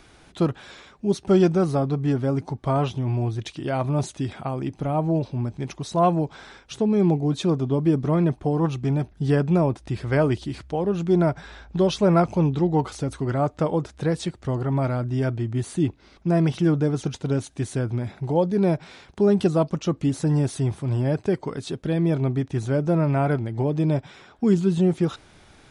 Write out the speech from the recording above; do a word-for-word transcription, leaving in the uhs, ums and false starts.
Uspeo je da zadobije veliku pažnju muzičke javnosti, ali i pravu umetničku slavu, što mu je omogućilo da dobije brojne porudžbine. Jedna od tih velikih porudžbina došla je nakon Drugog svjetskog rata od trećeg programa radija B B C. Naime, hiljadu devetsto četrdeset sedme. godine Poulenc je započeo pisanje simfonijete, koja će premijerno biti izvedena naredne godine u izvođenju filharmonije